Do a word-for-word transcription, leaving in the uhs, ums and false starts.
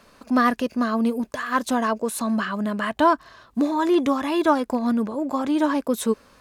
Stock मार्केटमा आउने उतारचढाउको सम्भावनाबाट म अलि डराइरहेको अनुभव गरिरहेको छु।